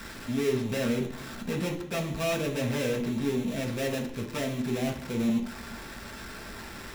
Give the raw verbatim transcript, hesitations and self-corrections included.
years buried, they took some part of the hair to give as well as the friend to ask for them.